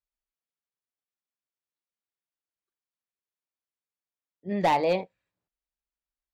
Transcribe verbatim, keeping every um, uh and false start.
Dale.